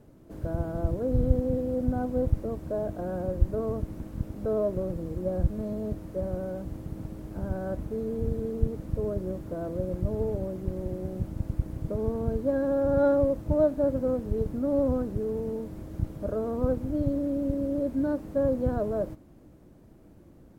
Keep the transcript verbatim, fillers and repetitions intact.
Калина висока аж до долу лягнеться, а ти тою калиною стояв козак з розвідною, розвідна стояла.